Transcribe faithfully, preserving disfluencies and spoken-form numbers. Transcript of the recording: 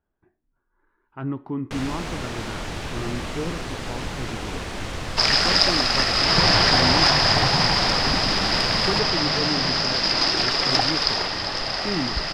Hanno continuato ad allenarsi con ancora più forza di loro. E forse hanno fatto quello che mi voglio indicare è due cose. Uno,